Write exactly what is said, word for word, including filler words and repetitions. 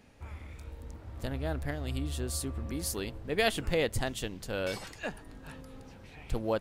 Then again, apparently he's just super beastly. Maybe I should pay attention to to what